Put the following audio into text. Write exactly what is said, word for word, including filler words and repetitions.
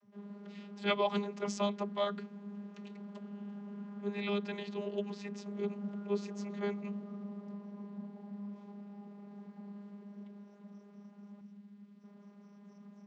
Das wäre aber auch ein interessanter Bug, wenn die Leute nicht oben sitzen würden, nur sitzen könnten.